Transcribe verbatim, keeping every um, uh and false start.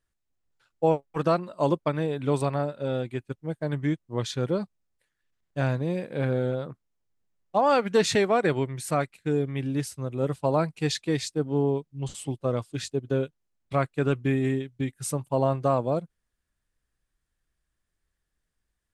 Oradan alıp hani Lozan'a e, getirtmek hani büyük bir başarı. Yani e, ama bir de şey var ya, bu misak milli sınırları falan, keşke işte bu Musul tarafı, işte bir de Trakya'da bir bir kısım falan daha var.